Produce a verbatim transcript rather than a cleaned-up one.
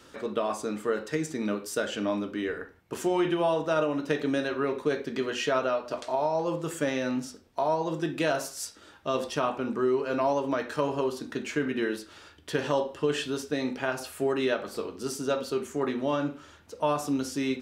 Michael Dawson for a tasting notes session on the beer. Before we do all of that, I want to take a minute real quick to give a shout out to all of the fans, all of the guests of Chop and Brew, and all of my co-hosts and contributors to help push this thing past forty episodes. This is episode forty-one. It's awesome to see.